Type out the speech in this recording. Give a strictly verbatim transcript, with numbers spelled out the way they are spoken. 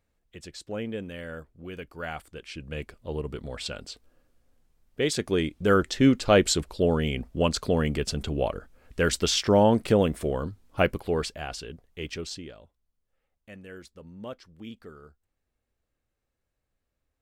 It's explained in there with a graph that should make a little bit more sense. Basically, there are two types of chlorine once chlorine gets into water. There's the strong killing form, hypochlorous acid, H O C l, and there's the much weaker